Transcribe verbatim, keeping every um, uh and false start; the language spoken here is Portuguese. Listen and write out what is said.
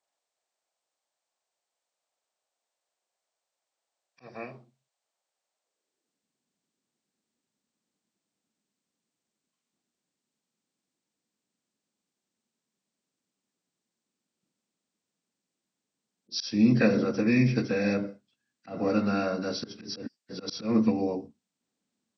Uhum. Sim, cara, exatamente. Até agora na, nessa especialização, eu estou